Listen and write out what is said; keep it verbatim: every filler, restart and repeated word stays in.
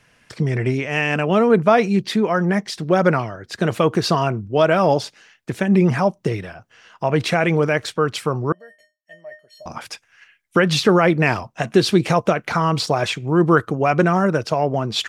community, and I want to invite you to our next webinar. It's going to focus on what else? Defending health data. I'll be chatting with experts from Rubrik and Microsoft. Register right now at thisweekhealth dot com slash Rubrik webinar. That's all one stream.